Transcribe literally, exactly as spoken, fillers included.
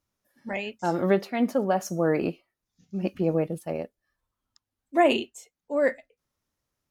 Right. Um, a return to less worry might be a way to say it. Right. Or